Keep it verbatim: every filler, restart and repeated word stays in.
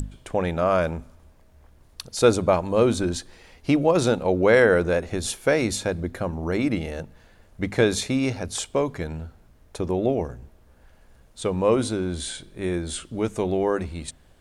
twenty-nine, it says about Moses, he wasn't aware that his face had become radiant because he had spoken to the Lord. So Moses is with the Lord. He's